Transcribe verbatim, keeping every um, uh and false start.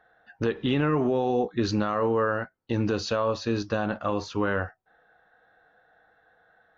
The inner wall is narrower in the southeast than elsewhere.